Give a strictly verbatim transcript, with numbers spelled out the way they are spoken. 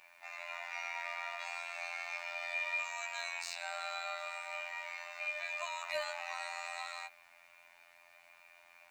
想，不敢问。